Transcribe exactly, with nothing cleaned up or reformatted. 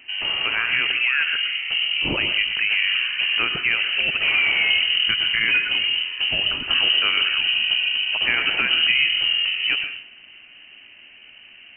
欢迎你的年华是别人不能好的人，别人的心。